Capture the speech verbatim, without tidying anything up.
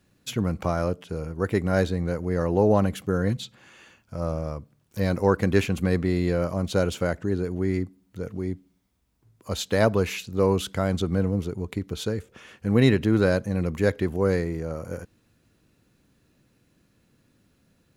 instrument pilot, uh, recognizing that we are low on experience uh, and or conditions may be uh, unsatisfactory, that we that we establish those kinds of minimums that will keep us safe. And we need to do that in an objective way. Uh,